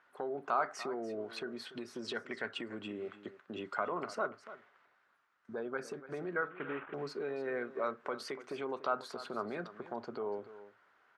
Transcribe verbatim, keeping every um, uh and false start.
com algum táxi ou serviço desses de aplicativo de, de, de carona, sabe? Daí vai ser bem melhor, porque daí, é, pode ser que esteja lotado o estacionamento por conta do,